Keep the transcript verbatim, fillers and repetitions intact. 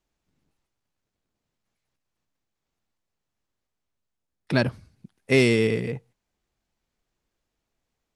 Claro. Eh,